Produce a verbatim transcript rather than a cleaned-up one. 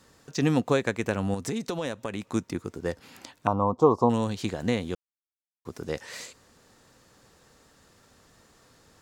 うちにも声かけたらもうぜひともやっぱり行くっていうことで、あのちょうどその日がねよということで